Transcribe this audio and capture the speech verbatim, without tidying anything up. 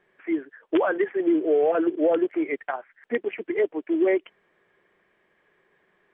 who are listening or who are looking at us. People should be able to work